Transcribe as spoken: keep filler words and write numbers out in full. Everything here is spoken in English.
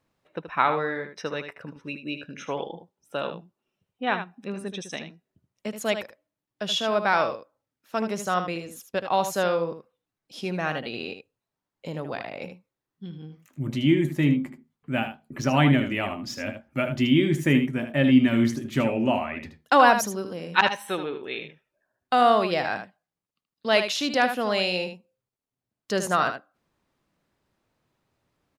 the power to like completely control. So yeah, it was interesting. It's like a show about fungus zombies, but also humanity in a way. Mm-hmm. Well, do you think that, because I know the answer, but do you think that Ellie knows that Joel lied? Oh, absolutely. Absolutely. Oh, yeah. Like, she definitely does not